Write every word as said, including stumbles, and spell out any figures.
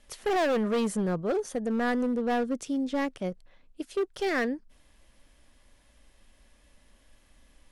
"It's fair and reasonable," said the man in the velveteen jacket. "If you can."